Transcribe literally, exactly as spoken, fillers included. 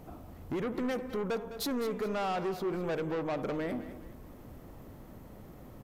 ഇരുട്ടിനെ തുടച്ചു നീക്കുന്ന ആദ്യ സൂര്യൻ വരുമ്പോൾ മാത്രമേ